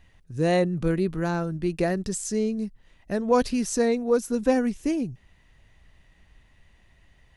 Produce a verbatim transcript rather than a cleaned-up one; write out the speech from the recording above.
Then Birdie Brown began to sing, and what he sang was the very thing.